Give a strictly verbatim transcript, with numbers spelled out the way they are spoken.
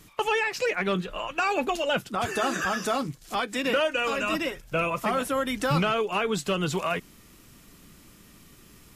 Have I actually? Hang on. Oh, no, I've got one left. I'm done. I'm done. I did it. No, no, I no. did it. No, I think I was already done. No, I was done as well. I